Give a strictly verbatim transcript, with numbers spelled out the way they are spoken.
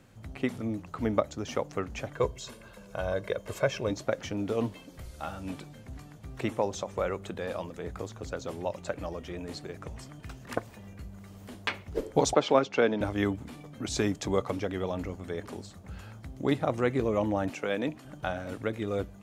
Keep them coming back to the shop for checkups, uh, get a professional inspection done, and keep all the software up to date on the vehicles, because there's a lot of technology in these vehicles. What specialised training have you received to work on Jaguar Land Rover vehicles? We have regular online training, uh, regular